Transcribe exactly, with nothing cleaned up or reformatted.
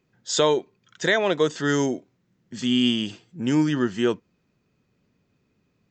So today I want to go through the newly revealed